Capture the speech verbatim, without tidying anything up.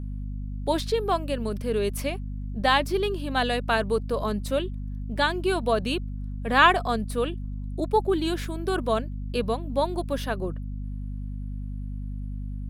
পশ্চিমবঙ্গের মধ্যে রয়েছে দার্জিলিং হিমালয় পার্বত্য অঞ্চল, গাঙ্গেয় বদ্বীপ, রাঢ় অঞ্চল, উপকূলীয় সুন্দরবন এবং বঙ্গোপসাগর।